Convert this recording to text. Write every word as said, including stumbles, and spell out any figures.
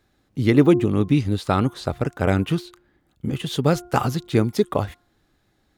ییٚلہ بہٕ جنوبی ہندوستانک سفر کران چھس، مےٚ چھ صبحس تازٕ چٔمۍژِ کافی